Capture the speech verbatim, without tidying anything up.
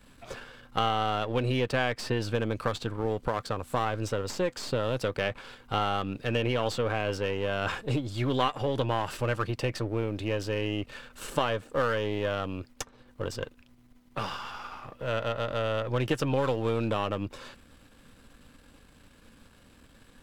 Uh, when he attacks, his Venom-Encrusted Rule procs on a five instead of a six, so that's okay. Um, and then he also has a, uh, you lot hold him off whenever he takes a wound. He has a five, or a, um, what is it? Uh, uh, uh, uh, when he gets a mortal wound on him,